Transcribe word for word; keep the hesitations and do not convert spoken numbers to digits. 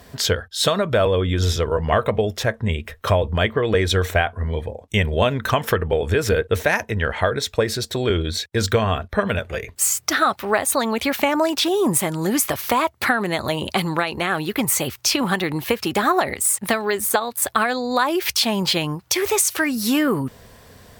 Sir, Sonobello uses a remarkable technique called microlaser fat removal. In one comfortable visit, the fat in your hardest places to lose is gone permanently. Stop wrestling with your family jeans and lose the fat permanently. And right now, you can save two hundred fifty dollars. The results are life-changing. Do this for you.